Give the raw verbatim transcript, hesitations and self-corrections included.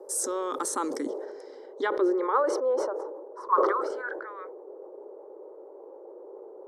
с осанкой. Я позанималась месяц, смотрю в зеркало.